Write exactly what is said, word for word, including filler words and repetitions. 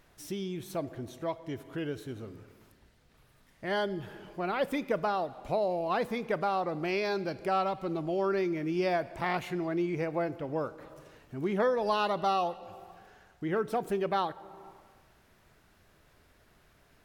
receive some constructive criticism. And when I think about Paul, I think about a man that got up in the morning and he had passion when he went to work. And we heard a lot about, we heard something about